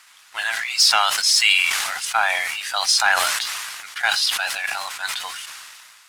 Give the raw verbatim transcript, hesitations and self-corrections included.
Whenever he saw the sea or fire he fell silent, impressed by their elemental